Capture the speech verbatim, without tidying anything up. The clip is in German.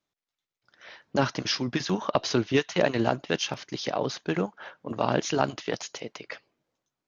Nach dem Schulbesuch absolvierte er eine landwirtschaftliche Ausbildung und war als Landwirt tätig.